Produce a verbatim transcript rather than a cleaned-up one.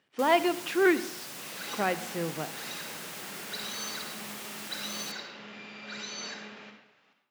"Flag of truce!" cried Silver.